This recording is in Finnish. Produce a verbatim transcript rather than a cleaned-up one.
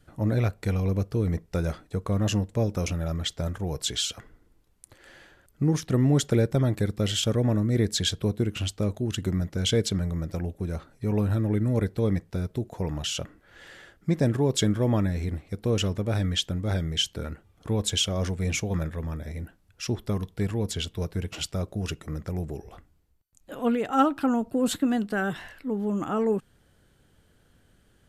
on eläkkeellä oleva toimittaja, joka on asunut valtaosan elämästään Ruotsissa. Nordström muistelee tämänkertaisessa Romano Miritsissä tuhatyhdeksänsataakuusikymmentä- ja seitsemänkymmentälukuja, jolloin hän oli nuori toimittaja Tukholmassa. Miten Ruotsin romaneihin ja toisaalta vähemmistön vähemmistöön, Ruotsissa asuviin Suomen romaneihin, suhtauduttiin Ruotsissa tuhatyhdeksänsataakuusikymmentäluvulla? Oli alkanut kuusikymmentäluvun alussa